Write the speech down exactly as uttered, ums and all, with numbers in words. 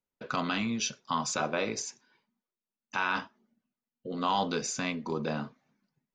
Comminges en Savès, à au nord de Saint-Gaudens.